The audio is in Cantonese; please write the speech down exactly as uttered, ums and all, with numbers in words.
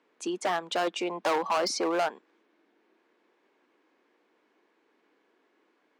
只站再轉渡海小輪